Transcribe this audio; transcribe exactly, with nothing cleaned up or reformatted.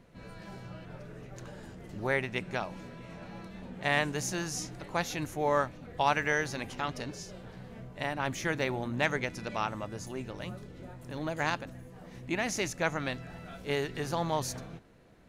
Where did it go? And this is a question for auditors and accountants, and I'm sure they will never get to the bottom of this legally. It will never happen. The United States government is, is almost